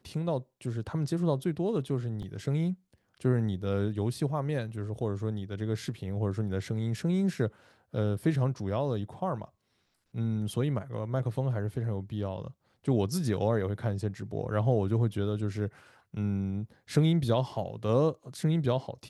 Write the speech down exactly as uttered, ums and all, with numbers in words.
听到，就是他们接触到最多的就是你的声音，就是你的游戏画面，就是或者说你的这个视频，或者说你的声音，声音是呃非常主要的一块嘛。嗯，所以买个麦克风还是非常有必要的。就我自己偶尔也会看一些直播，然后我就会觉得就是，嗯，声音比较好的，声音比较好听